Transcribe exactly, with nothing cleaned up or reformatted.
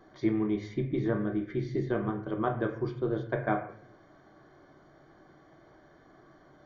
i municipis amb edificis amb entramat de fusta destacable.